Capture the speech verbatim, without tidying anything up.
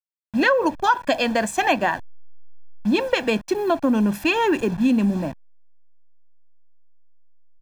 lewru korka e nder Sénégal yimɓe ɓe tinnotono no feewi e diine mumen